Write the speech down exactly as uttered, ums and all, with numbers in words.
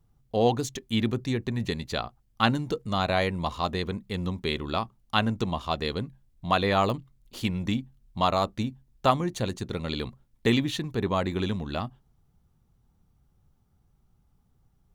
August ഇരുപത്തിയെട്ടിന് ജനിച്ച അനന്ത് നാരായൺ മഹാദേവൻ എന്നും പേരുള്ള അനന്ത് മഹാദേവൻ മലയാളം, ഹിന്ദി, മറാത്തി, തമിഴ് ചലച്ചിത്രങ്ങളിലും ടെലിവിഷൻ പരിപാടികളിലുമുള്ള